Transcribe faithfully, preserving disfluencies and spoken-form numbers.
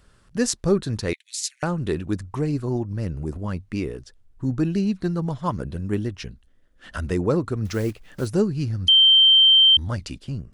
This potentate was surrounded with grave old men with white beards who believed in the Mohammedan religion, and they welcomed Drake as though he himself were a mighty king.